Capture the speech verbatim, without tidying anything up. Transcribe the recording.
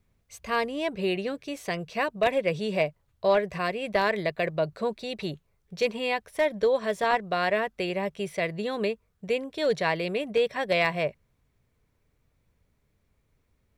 स्थानीय भेड़ियों की संख्या बढ़ रही है और धारीदार लकड़बग्घों की भी, जिन्हें अक्सर दो हजार बारह तेरह की सर्दियों में दिन के उजाले में देखा गया है।